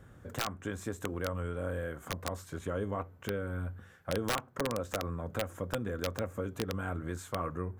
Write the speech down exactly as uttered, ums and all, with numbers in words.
Countryns historia nu, det är fantastiskt. Jag har ju varit, eh, jag har ju varit på de där ställena och träffat en del. Jag träffade ju till och med Elvis farbror